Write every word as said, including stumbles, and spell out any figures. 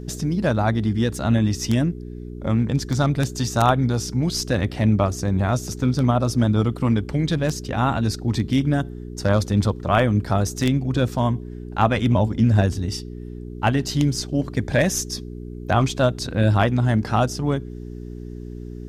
ist die Niederlage, die wir jetzt analysieren. Ähm, insgesamt lässt sich sagen, dass Muster erkennbar sind. Ja, es ist das dritte Mal, dass man in der Rückrunde Punkte lässt. Ja, alles gute Gegner, zwei aus den Top drei und K S C in guter Form, aber eben auch inhaltlich. Alle Teams hoch gepresst, Darmstadt, äh, Heidenheim, Karlsruhe.